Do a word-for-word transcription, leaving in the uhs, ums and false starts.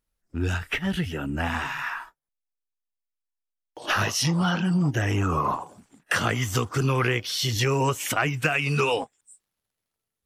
わかるよな。始まるんだよ。海賊の歴史上最大の